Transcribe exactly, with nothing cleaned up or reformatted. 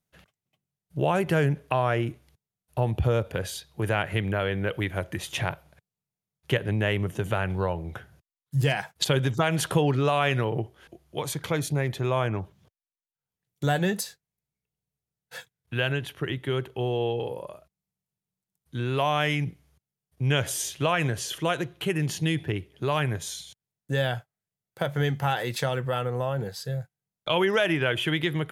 why don't I, on purpose, without him knowing that we've had this chat, get the name of the van wrong? Yeah. So the van's called Lionel. What's a close name to Lionel? Leonard. Leonard's pretty good. Or Linus. Linus. Like the kid in Snoopy. Linus. Yeah. Peppermint Patty, Charlie Brown and Linus, yeah. Are we ready, though? Should we give him a